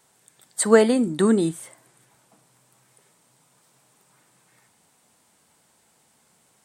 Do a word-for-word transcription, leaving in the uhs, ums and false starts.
Ttwalin ddunit.